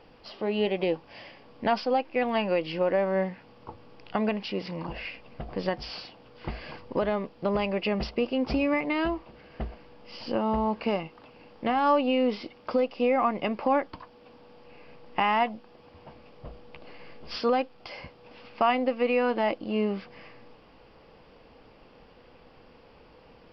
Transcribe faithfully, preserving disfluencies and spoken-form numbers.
It's for you to do. Now select your language, whatever. I'm gonna choose English because that's what I'm, the language I'm speaking to you right now. So okay. Now use click here on import, add, select, find the video that you've